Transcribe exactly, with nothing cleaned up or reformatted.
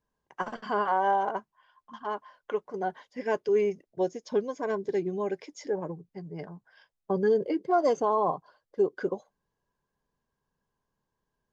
아하. 아 그렇구나. 제가 또 이 뭐지 젊은 사람들의 유머를 캐치를 바로 못했네요. 저는 일 편에서 그 그거